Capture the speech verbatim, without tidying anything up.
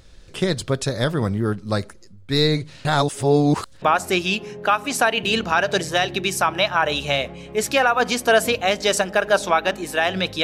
kids, but to everyone. You're like big, powerful. बाद से ही काफी सारी डील भारत और इजराइल के बीच सामने आ रही है। इसके अलावा जिस तरह से एस जयशंकर का स्वागत इजराइल में किया